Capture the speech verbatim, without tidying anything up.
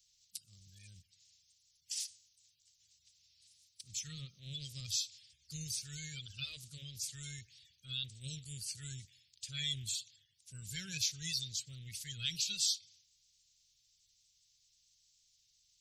Oh, man. I'm sure that all of us go through and have gone through and will go through times for various reasons when we feel anxious,